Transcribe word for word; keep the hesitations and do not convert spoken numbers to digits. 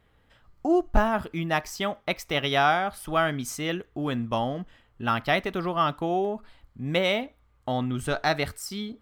ou par une action extérieure, soit un missile ou une bombe. L'enquête est toujours en cours, mais on nous a averti